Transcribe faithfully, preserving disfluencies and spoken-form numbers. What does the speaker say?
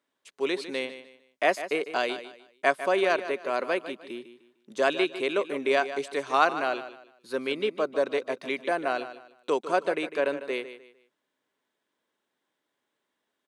Police ਨੇ S A I F I R ਤੇ ਕਾਰਵਾਈ ਕੀਤੀ। ਜਾਲੀ ਖੇਲੋ ਇੰਡੀਆ ਇਸ਼ਤਿਹਾਰ ਨਾਲ ਜ਼ਮੀਨੀ ਪੱਧਰ ਦੇ ਐਥਲੀਟਾਂ ਨਾਲ ਧੋਖਾਧੜੀ ਕਰਨ ਤੇ